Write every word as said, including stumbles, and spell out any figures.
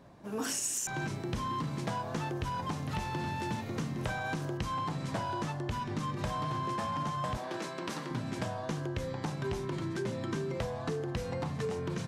食べます。